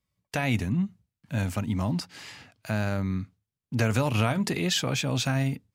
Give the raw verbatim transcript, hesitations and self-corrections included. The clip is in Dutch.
tijden uh, van iemand... Um, er wel ruimte is, zoals je al zei...